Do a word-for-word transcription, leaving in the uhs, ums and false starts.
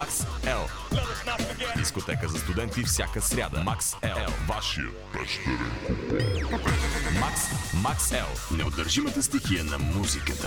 Макс Ел. Дискотека за студенти всяка сряда. Макс Ел. Вашия бащерен купон. Макс, Макс Ел. Неудържимата стихия на музиката.